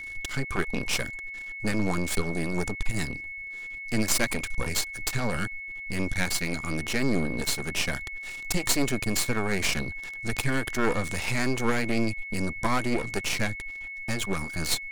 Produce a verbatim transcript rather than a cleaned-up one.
typewritten check, then one filled in with a pen. In the second place, a teller, in passing on the genuineness of a check, takes into consideration the character of the handwriting in the body of the check as well as